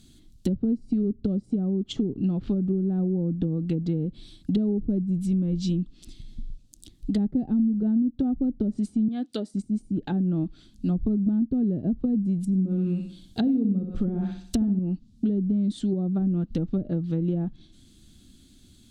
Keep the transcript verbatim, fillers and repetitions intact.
Teƒe siwo tɔ siawo tso nɔƒe ɖo la wɔ dɔ geɖe ɖe woƒe didime dzi gake amuganutɔa ƒe tɔsisi nye tɔsisi si anɔ nɔƒe gbãtɔ le eƒe didime nu. Eyome pra, tano kple Denis woava nɔ teƒe evelia.